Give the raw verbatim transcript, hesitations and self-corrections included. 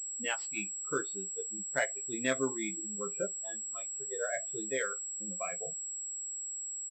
nasty curses that we practically never read in worship and might forget are actually there in the Bible.